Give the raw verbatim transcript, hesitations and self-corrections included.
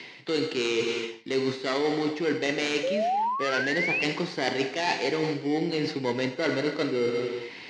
en que le gustaba mucho el B M X, pero al menos acá en Costa Rica era un boom en su momento, al menos cuando